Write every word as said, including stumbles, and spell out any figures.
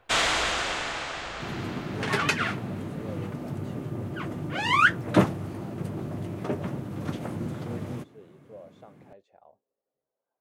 是一座上开桥，